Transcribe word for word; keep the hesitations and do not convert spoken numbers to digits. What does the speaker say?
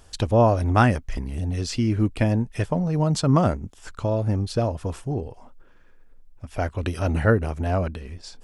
Best of all, in my opinion, is he who can, if only once a month, call himself a fool, a faculty unheard of nowadays.